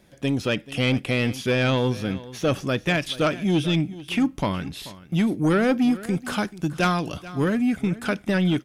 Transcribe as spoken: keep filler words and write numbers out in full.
things like can-can sales and stuff like that, start using coupons. You wherever you can cut the dollar, wherever you can cut down your